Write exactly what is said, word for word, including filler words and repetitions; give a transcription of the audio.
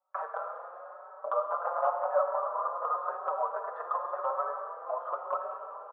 ଗତକାଲି ରାତିରେ ଆପଣଙ୍କ ସହିତ ମୋ ଲାଗି ଚେକଅପ୍ ଥିବାବେଳେ ମୁଁ ଶୋଇପଡ଼ିଲି।